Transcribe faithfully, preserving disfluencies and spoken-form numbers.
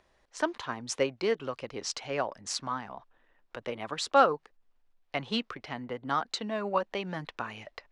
Sometimes they did look at his tail and smile, but they never spoke, and he pretended not to know what they meant by it.